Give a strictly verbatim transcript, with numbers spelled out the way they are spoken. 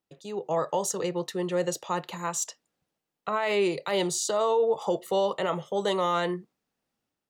you are also able to enjoy this podcast. I I am so hopeful, and I'm holding on